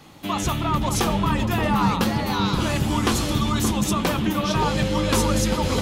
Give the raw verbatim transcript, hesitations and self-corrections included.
Passa pra você uma ideia. Nem por isso tudo isso só vai piorar. Nem por isso esse grupo